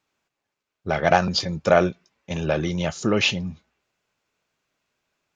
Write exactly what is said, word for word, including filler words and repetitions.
La Grand Central en la línea Flushing.